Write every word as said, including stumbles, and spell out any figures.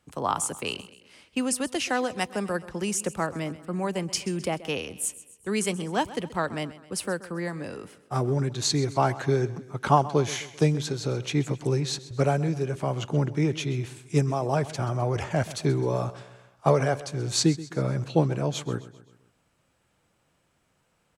philosophy. He was with the Charlotte-Mecklenburg Police Department for more than two decades. The reason he left the department was for a career move. I wanted to see if I could accomplish things as a chief of police, but I knew that if I was going to be a chief in my lifetime, I would have to, uh, I would have to seek uh, employment elsewhere.